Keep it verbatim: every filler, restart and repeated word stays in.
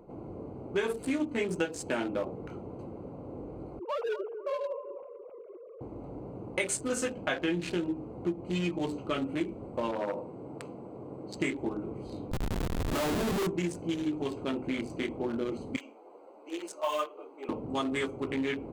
There are few things that stand out. Explicit attention to key host country uh, stakeholders. Now, who would these key host country stakeholders be? These are, you know, one way of putting it,